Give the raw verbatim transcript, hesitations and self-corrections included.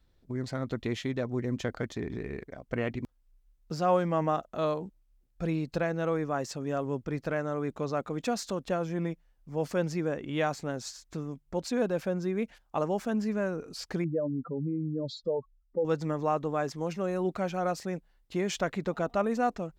Budem sa na to tešiť a budem čakať a prijať. Zaujíma ma uh, pri trénerovi Vajsovi alebo pri trénerovi Kozákovi. Často ťažili v ofenzíve, jasné, z poctivej defenzívy, ale v ofenzíve z krídelníkov, Milňostov, povedzme Vlado Vajs, možno je Lukáš Haraslín tiež takýto katalizátor?